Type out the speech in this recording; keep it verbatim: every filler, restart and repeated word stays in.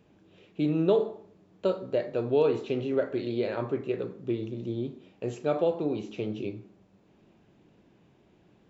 He noted that the world is changing rapidly and unpredictably and Singapore too is changing